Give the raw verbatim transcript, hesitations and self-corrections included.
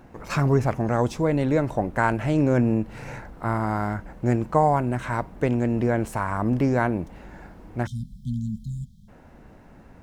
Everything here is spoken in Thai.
ทางบริษัทของเราช่วยในเรื่องของการให้เงินเงินก้อนนะครับเป็นเงินเดือนสามเดือนนะครับ